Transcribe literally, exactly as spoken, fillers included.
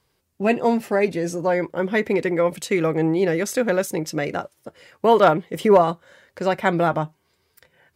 went on for ages, although I'm, I'm hoping it didn't go on for too long. And, you know, you're still here listening to me. That, well done, if you are, because I can blabber.